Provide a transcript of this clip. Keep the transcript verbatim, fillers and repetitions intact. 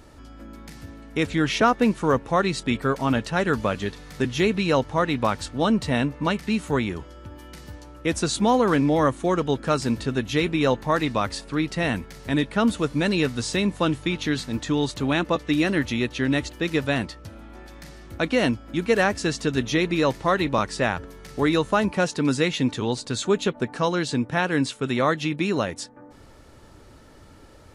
If you're shopping for a party speaker on a tighter budget, the J B L PartyBox one ten might be for you. It's a smaller and more affordable cousin to the J B L PartyBox three ten, and it comes with many of the same fun features and tools to amp up the energy at your next big event. Again, you get access to the J B L PartyBox app, where you'll find customization tools to switch up the colors and patterns for the R G B lights,